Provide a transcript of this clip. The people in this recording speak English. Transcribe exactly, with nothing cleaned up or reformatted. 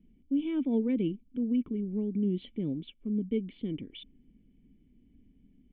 We have already the weekly world news films from the big centers.